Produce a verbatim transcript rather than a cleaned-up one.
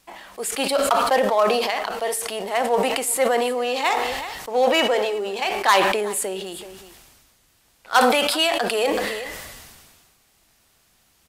उसकी जो upper body है, अपर स्किन है, वो भी किससे बनी हुई है? वो भी बनी हुई है काइटिन से ही। अब देखिए अगेन